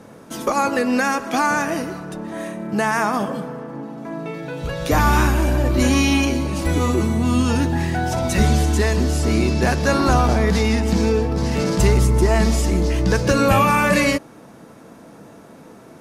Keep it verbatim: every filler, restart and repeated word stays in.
falling apart now. God is good, so taste and see that the Lord is good. Taste and see that the Lord is